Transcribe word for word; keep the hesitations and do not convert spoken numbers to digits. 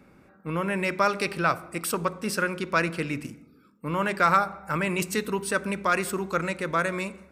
उन्होंने नेपाल के खिलाफ एक सौ बत्तीस रन की पारी खेली थी। उन्होंने कहा, हमें निश्चित रूप से अपनी पारी शुरू करने के बारे में